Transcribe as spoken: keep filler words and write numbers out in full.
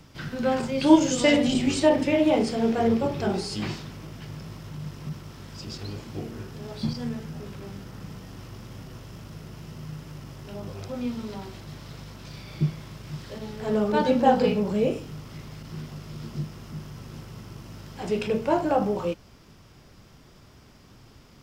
douze, seize, dix-huit, ça ne fait rien, ça n'a pas d'importance. six. six à neuf couple. Alors six à neuf couple. Alors au premier moment. Euh, Alors le départ de bourrée. Avec le pas de la bourrée.